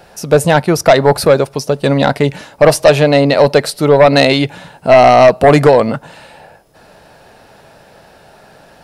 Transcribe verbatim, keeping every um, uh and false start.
Bez nějakého skyboxu je to v podstatě jenom nějaký roztažený, neotexturovaný uh, polygon.